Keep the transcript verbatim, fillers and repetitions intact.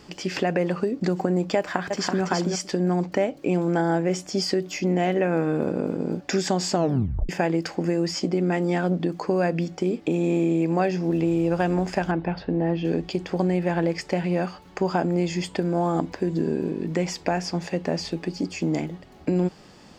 collectif La Belle Rue. Donc on est quatre artistes muralistes nantais et on a investi ce tunnel euh, tous ensemble. Il fallait trouver aussi des manières de cohabiter et moi je voulais vraiment faire un personnage qui est tourné vers l'extérieur pour amener justement un peu de, d'espace en fait à ce petit tunnel. Donc,